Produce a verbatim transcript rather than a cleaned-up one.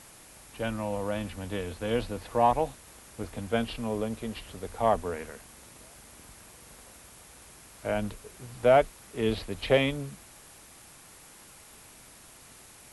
general arrangement is. There's the throttle with conventional linkage to the carburetor. And that is the chain